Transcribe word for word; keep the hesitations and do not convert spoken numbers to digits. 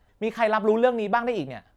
มีใครรับรู้เรื่องนี้บ้างได้อีกเนี่ย